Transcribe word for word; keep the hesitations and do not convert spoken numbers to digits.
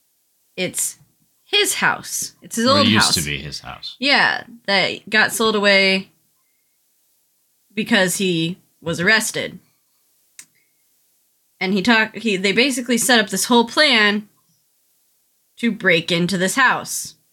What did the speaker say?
it's his house. It's his well, old house. It used house. to be his house. Yeah, that got sold away because he was arrested. And he talked. He they basically set up this whole plan to break into this house.